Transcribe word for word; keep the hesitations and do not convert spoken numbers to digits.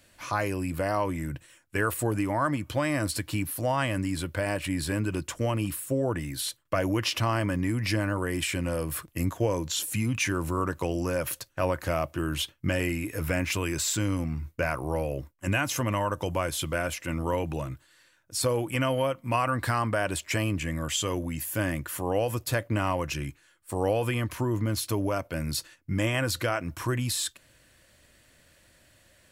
highly valued. Therefore, the Army plans to keep flying these Apaches into the twenty forties, by which time a new generation of, in quotes, future vertical lift helicopters may eventually assume that role. And that's from an article by Sebastian Roblin. So, you know what? Modern combat is changing, or so we think. For all the technology, for all the improvements to weapons, man has gotten pretty scared.